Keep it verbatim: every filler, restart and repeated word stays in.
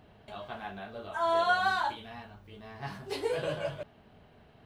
เอาขนาดนั้นเลยเหรอเดี๋ยวปีหน้านะปีหน้า